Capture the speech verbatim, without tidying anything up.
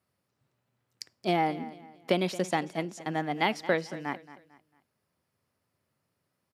and finish the sentence, and then the next person that